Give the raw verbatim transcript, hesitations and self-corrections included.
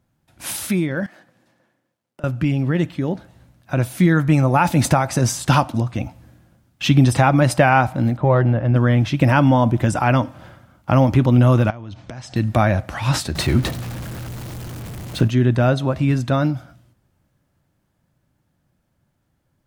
fear of being ridiculed, out of fear of being the laughingstock, says, stop looking. She can just have my staff and the cord and the, and the ring. She can have them all because I don't, I don't want people to know that I was bested by a prostitute. So Judah does what he has done